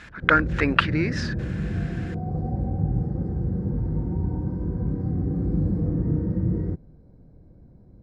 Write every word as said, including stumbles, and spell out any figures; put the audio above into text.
I don't think it is.